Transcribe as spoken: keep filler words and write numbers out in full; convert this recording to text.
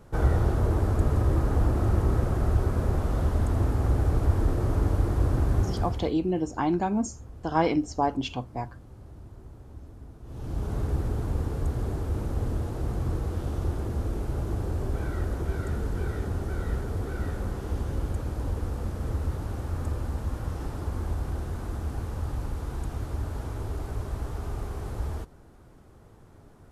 Sich auf der Ebene des Einganges, drei im zweiten Stockwerk.